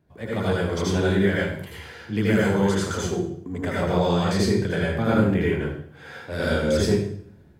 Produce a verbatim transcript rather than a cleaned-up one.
Eka meillä on sellainen live, live-oiskaisu, mikä tavallaan esittelee bändin. Sitten